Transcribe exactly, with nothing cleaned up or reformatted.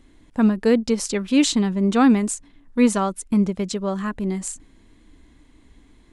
From a good distribution of enjoyments results individual happiness.